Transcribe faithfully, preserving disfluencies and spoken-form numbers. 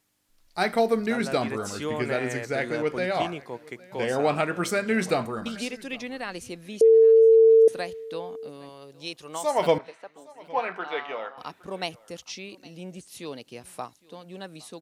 I call them news dump rumors because that is exactly what they are. They are one hundred percent news dump rumors. Il direttore generale si è visto stretto uh, dietro nostra protesta pubblica a prometterci l'indizione che ha fatto di un avviso